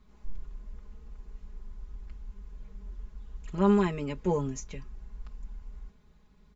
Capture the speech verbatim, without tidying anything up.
ломай меня полностью